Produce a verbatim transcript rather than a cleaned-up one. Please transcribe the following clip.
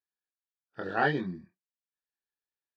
rein